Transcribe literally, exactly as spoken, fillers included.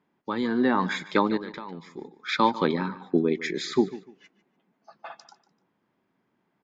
完颜亮使刁念的丈夫烧和牙虎为直宿。